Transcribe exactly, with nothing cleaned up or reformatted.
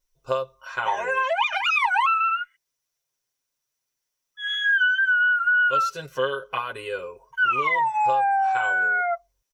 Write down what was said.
Pup howl. Bustin' for audio. Lil Pup howl.